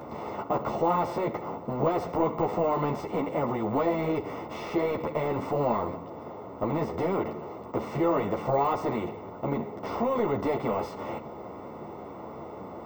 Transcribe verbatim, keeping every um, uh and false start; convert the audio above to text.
A classic Westbrook performance in every way, shape, and form. I mean, this dude, the fury, the ferocity, I mean, truly ridiculous.